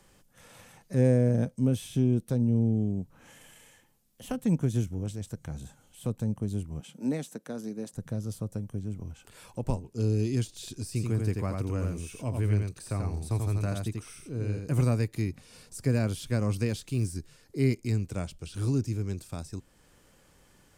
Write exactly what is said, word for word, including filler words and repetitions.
Uh, mas uh, tenho... Só tenho coisas boas desta casa. Só tenho coisas boas. Nesta casa e desta casa só tenho coisas boas. Ó oh Paulo, uh, estes cinquenta e quatro anos, obviamente que são, são fantásticos. Uh, a verdade é que, se calhar, chegar aos dez, quinze é, entre aspas, relativamente fácil.